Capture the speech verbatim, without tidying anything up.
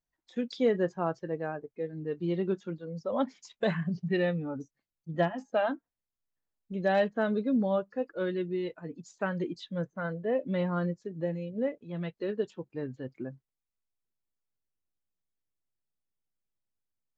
Türkiye'de tatile geldiklerinde bir yere götürdüğümüz zaman hiç beğendiremiyoruz. Gidersen, gidersen bir gün muhakkak öyle bir hani içsen de içmesen de meyhanesi deneyimle, yemekleri de çok lezzetli.